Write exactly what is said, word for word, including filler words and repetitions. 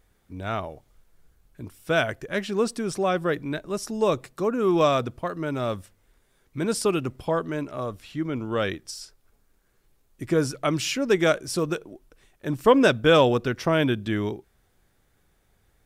now. In fact, actually, let's do this live right now. Let's look. Go to uh, Department of Minnesota Department of Human Rights, because I'm sure they got so that. And from that bill, what they're trying to do.